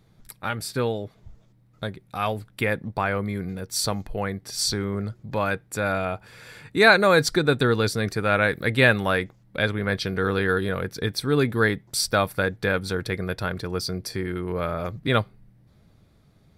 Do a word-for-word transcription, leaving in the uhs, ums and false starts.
I'm still, like, I'll get Biomutant at some point soon, but, uh, yeah, no, it's good that they're listening to that. I, again, like, as we mentioned earlier, you know, it's, it's really great stuff that devs are taking the time to listen to, uh, you know,